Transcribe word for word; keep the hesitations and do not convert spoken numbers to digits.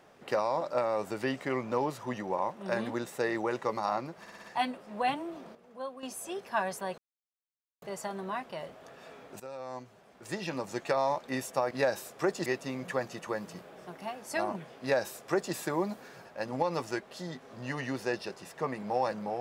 car, uh, the vehicle knows who you are mm-hmm. and will say, welcome, Anne. And when will we see cars like this on the market? The vision of the car is, yes, pretty getting twenty twenty. Okay, soon. Uh, yes, pretty soon. And one of the key new usage that is coming more and more